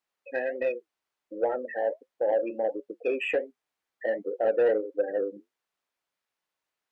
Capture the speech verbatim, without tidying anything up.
and uh, one has for remodification and the other is uh,